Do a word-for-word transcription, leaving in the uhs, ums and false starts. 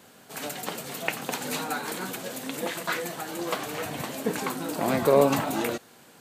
Assalamualaikum.